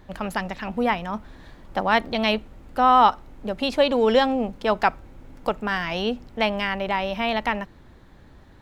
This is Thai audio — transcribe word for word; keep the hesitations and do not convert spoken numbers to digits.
คำสั่งจากทางผู้ใหญ่เนาะแต่ว่ายังไงก็เดี๋ยวพี่ช่วยดูเรื่องเกี่ยวกับกฎหมายแรงงานใดๆให้แล้วกันนะ